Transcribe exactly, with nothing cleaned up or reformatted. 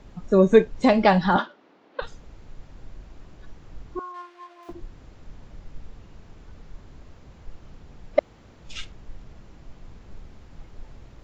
是不是这样刚好？